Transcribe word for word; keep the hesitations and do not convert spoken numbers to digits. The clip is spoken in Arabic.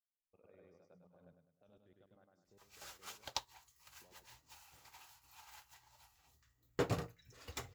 ايوه استنى انا انا اللي بيجمع الستيج كده.